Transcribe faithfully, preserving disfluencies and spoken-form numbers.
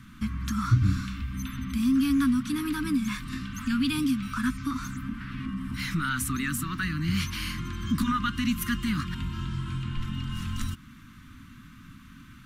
えっと電源が軒並みダメね。予備電源も空っぽ。まあそりゃそうだよね。このバッテリー使ってよ。